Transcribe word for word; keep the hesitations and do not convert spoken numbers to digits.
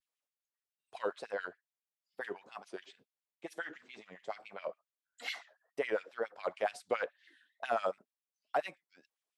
part to their variable compensation. It gets very confusing when you're talking about data through a podcast, but um, I think